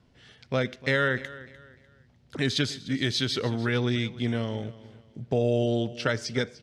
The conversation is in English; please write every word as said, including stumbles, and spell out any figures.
Like Eric, it's just it's just a really, you know, bold, tries to get